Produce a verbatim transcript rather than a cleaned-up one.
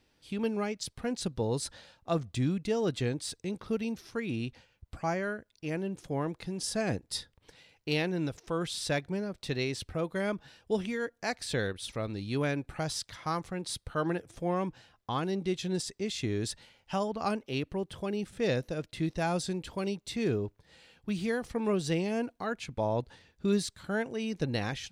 human rights principles of due diligence, including free, prior, and informed consent. And in the first segment of today's program, we'll hear excerpts from the U N Press Conference Permanent Forum on Indigenous Issues held on April twenty-fifth of two thousand twenty-two. We hear from Roseanne Archibald, who is currently the National